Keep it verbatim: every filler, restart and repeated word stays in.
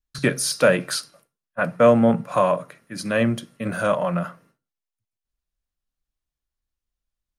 Ascot Stakes at Belmont Park is named in her honour.